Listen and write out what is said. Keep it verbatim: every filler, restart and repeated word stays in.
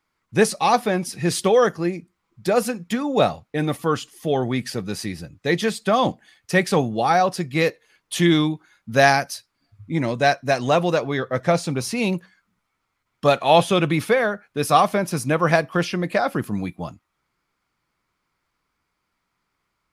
this offense historically doesn't do well in the first four weeks of the season. They just don't. It takes a while to get to that, you know, that, that level that we're accustomed to seeing. But also, to be fair, this offense has never had Christian McCaffrey from week one.